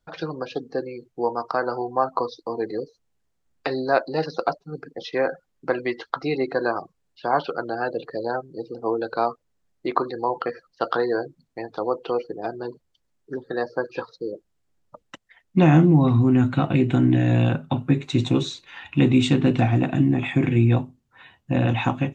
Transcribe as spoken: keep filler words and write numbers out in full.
أكثر ما شدني هو ما قاله ماركوس أوريليوس: "لا لا تتأثر بالأشياء، بل بتقديرك لها." شعرت أن هذا الكلام يظهر لك في كل موقف تقريبا، من التوتر في العمل إلى الخلافات الشخصية. نعم، وهناك أيضا أوبيكتيتوس الذي شدد على أن الحرية الحقيقية